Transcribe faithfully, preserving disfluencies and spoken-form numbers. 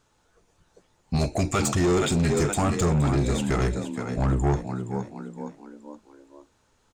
Mon compatriote n'était point homme à désespérer, on le voit.